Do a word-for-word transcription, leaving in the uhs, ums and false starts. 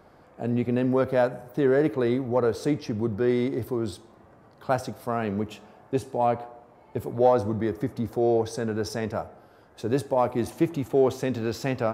And you can then work out theoretically what a seat tube would be if it was classic frame, which this bike, if it was, would be a fifty-four centre to centre. So this bike is fifty-four centre to centre